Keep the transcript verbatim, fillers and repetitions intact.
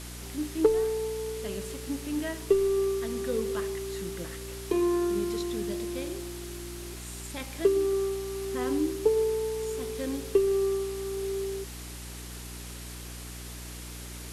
second finger, play your second finger and go back to black. Can you just do that again? Second, thumb, second,